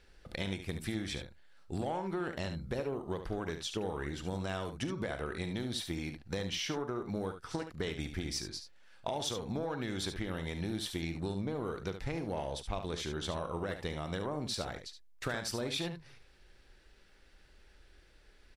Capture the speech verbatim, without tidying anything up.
any confusion. Longer and better reported stories will now do better in newsfeed than shorter, more clickbaity pieces. Also, more news appearing in newsfeed will mirror the paywalls publishers are erecting on their own sites. Translation?